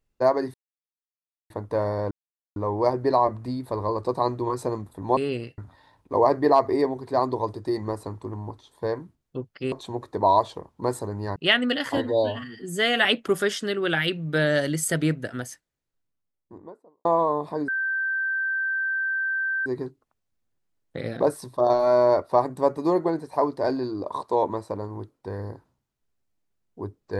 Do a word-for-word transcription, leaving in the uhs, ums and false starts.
اللعبة دي. فانت لو واحد بيلعب دي فالغلطات عنده مثلا في الماتش، ايه. لو واحد بيلعب ايه ممكن تلاقي عنده غلطتين مثلا طول الماتش، فاهم؟ اوكي. الماتش ممكن تبقى عشرة مثلا يعني. يعني من الاخر حاجة آه، زي لعيب بروفيشنال ولعيب آه، لسه بيبدأ مثلا. مثلا اه حاجة زي كده. آه، بس ف... فانت فانت دورك بقى إن انت تحاول تقلل الاخطاء مثلا وت... وت...